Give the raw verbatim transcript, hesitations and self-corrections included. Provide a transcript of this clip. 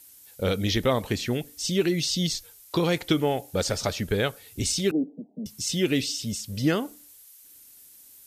Euh, mais j'ai pas l'impression. S'ils réussissent correctement, bah ça sera super. Et s'ils, s'ils réussissent bien,